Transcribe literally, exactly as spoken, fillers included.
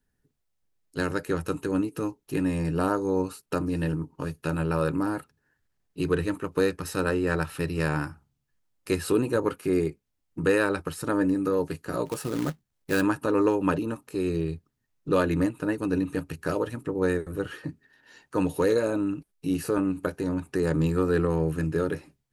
La verdad que es bastante bonito. Tiene lagos, también el, están al lado del mar. Y por ejemplo, puedes pasar ahí a la feria, que es única porque ve a las personas vendiendo pescado, cosas del mar. Y además están los lobos marinos que los alimentan ahí cuando limpian pescado, por ejemplo, puedes ver cómo juegan y son prácticamente amigos de los vendedores.